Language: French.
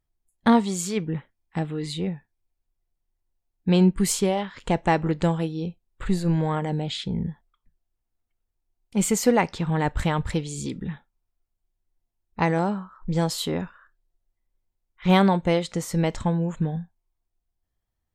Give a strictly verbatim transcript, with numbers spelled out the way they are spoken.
invisible à vos yeux, mais une poussière capable d'enrayer plus ou moins la machine. Et c'est cela qui rend l'après imprévisible. Alors, bien sûr, rien n'empêche de se mettre en mouvement,